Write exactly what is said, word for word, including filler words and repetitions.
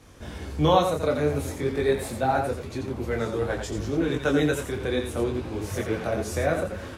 Nós, através da Secretaria de Cidades, a pedido do governador Ratinho Júnior e também da Secretaria de Saúde com o secretário César,